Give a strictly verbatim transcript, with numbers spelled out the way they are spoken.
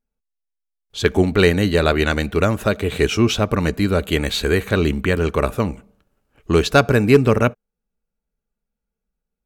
Se cumple en ella la bienaventuranza que Jesús ha prometido a quienes se dejan limpiar el corazón. Lo está aprendiendo rápidamente.